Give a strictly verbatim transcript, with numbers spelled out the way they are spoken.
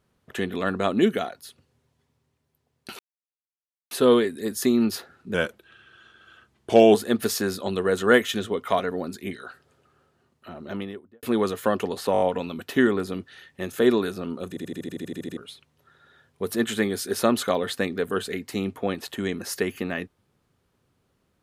opportunity to learn about new gods. So it, it seems that Paul's emphasis on the resurrection is what caught everyone's ear. Um, I mean, it definitely was a frontal assault on the materialism and fatalism of the believers. What's interesting is, is some scholars think that verse eighteen points to a mistaken idea.